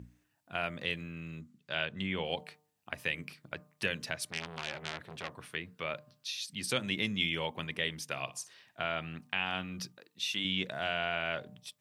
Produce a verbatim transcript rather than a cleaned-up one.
um, in uh, New York, I think. I don't test me on my American geography, but you're certainly in New York when the game starts. Um, and she uh,